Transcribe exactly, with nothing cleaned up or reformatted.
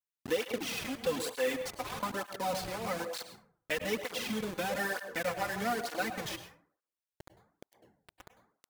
they can shoot those things one hundred plus yards, and they can shoot them better at one hundred yards than I can shoot.